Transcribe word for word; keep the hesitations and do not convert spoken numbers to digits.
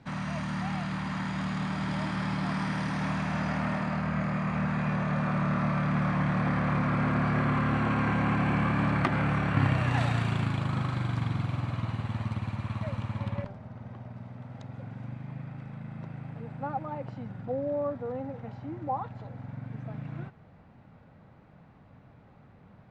Not like she's bored or anything, because she's watching.